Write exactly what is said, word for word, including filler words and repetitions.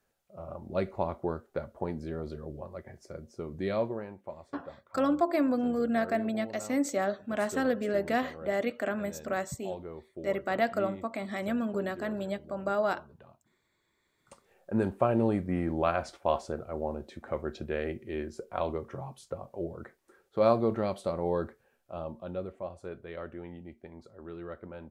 Um, like clockwork, that zero point zero zero one, like I said. So the Algorand fossil dot com. Kelompok yang menggunakan minyak esensial merasa lebih lega dari keram menstruasi daripada kelompok yang hanya menggunakan minyak pembawa. And then finally, the last faucet I wanted to cover today is algodrops dot org. So algodrops dot org, um, another faucet, they are doing unique things. I really recommend